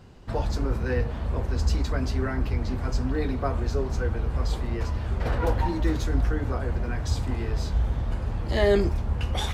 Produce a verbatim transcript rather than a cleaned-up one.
Bottom of the of this T twenty rankings, you've had some really bad results over the past few years. What can you do to improve that over the next few years? Um,